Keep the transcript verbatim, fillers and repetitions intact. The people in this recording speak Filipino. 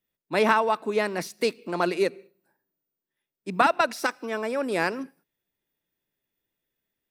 May hawak ko yan na stick na maliit. Ibabagsak niya ngayon yan,